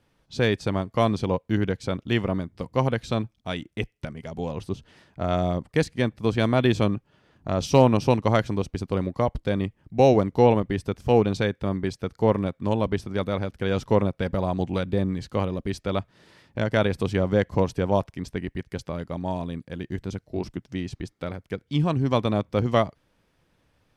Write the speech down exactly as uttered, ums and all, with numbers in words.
seitsemän, Cancelo yhdeksän, Livramento kahdeksan, ai että mikä puolustus. Ää, keskikenttä tosiaan Madison, ää, Son, Son kahdeksantoista pistettä oli mun kapteeni, Bowen kolme pistettä, Foden seitsemän pistettä, Cornet nolla pistettä vielä tällä hetkellä, jos Cornet ei pelaa, mun tulee Dennis kahdella pisteellä. Ja kärjessä tosiaan Weghorst ja Watkins teki pitkästä aikaa maalin, eli yhteensä kuusikymmentäviisi pistettä tällä hetkellä. Ihan hyvältä näyttää, hyvä